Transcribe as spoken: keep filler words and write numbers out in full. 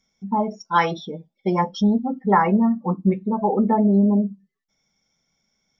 Reiche kreative kleine und mittlere Unternehmen